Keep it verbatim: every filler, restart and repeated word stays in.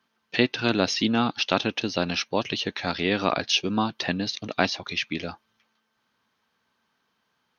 Petr Lassina startete seine sportliche Karriere als Schwimmer, Tennis- und Eishockeyspieler.